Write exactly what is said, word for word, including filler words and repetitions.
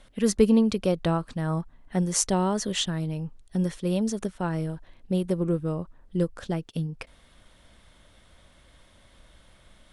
It was beginning to get dark now, and the stars were shining, and the flames of the fire made the river look like ink.